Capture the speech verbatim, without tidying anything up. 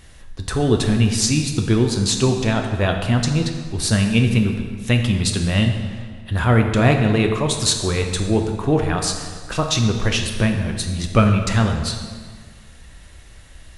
The tall attorney seized the bills and stalked out without counting it or saying anything but "Thank you, Mister Man," and hurried diagonally across the square toward the courthouse, clutching the precious banknotes in his bony talons.